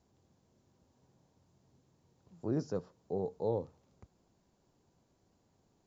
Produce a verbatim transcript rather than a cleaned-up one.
вызов оо